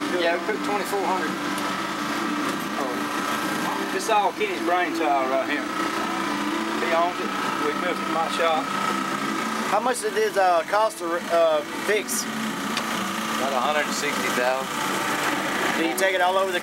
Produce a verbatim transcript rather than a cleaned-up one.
Yeah, we put twenty-four hundred. Oh. This is all Kenny's brain child right here. He owns it. We built it in my shop. How much did it uh, cost to uh, fix? About one hundred sixty thousand dollars. Did you take it all over the